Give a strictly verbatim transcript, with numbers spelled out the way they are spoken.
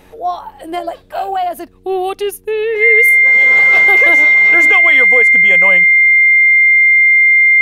what? And they're like, go away. I said, what is this? There's no way your voice can be annoying.